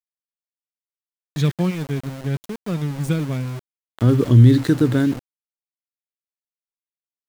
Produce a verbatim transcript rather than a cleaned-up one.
Japonya'daydım gerçi, hani güzel bayağı. Abi Amerika'da ben